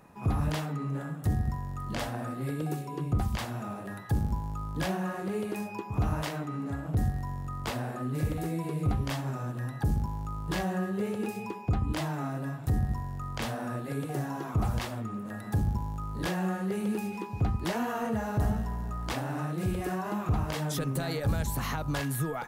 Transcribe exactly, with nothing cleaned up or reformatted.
عالمنا لالي لالا لالي عالمنا لالي لالا لالي لالا لالي عالمنا لالي لالا لالي عالمنا. شنتاية ماش سحاب منزوع